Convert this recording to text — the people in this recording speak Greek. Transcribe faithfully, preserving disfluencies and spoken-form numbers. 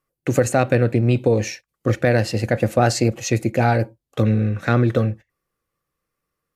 του Verstappen ότι μήπως προσπέρασε σε κάποια φάση από το safety car τον Hamilton